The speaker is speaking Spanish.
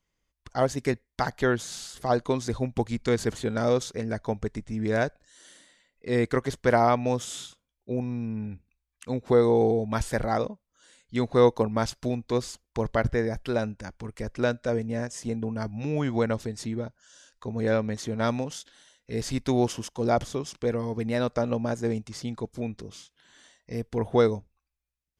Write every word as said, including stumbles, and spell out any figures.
ahora sí que el Packers Falcons dejó un poquito decepcionados en la competitividad. Eh, creo que esperábamos un, un juego más cerrado y un juego con más puntos por parte de Atlanta, porque Atlanta venía siendo una muy buena ofensiva, como ya lo mencionamos. Eh, sí tuvo sus colapsos, pero venía anotando más de veinticinco puntos eh, por juego.